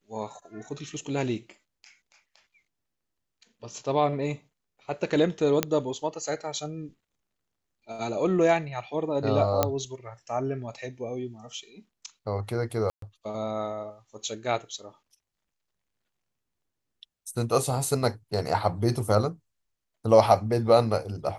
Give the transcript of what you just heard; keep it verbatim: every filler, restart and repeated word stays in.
وخ- وخد الفلوس كلها ليك. بس طبعا ايه، حتى كلمت الواد ابو اسماطه ساعتها عشان على اقول له يعني على الحوار ده، قال لي لا آه واصبر هتتعلم وهتحبه قوي وما اعرفش ايه. هو كده كده. ف... فتشجعت بصراحه. بس انت اصلا حاسس انك يعني حبيته فعلا؟ لو حبيت بقى ان